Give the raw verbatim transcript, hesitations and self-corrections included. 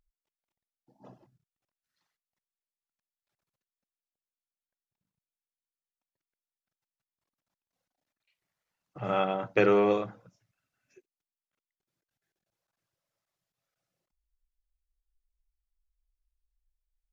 Ah, pero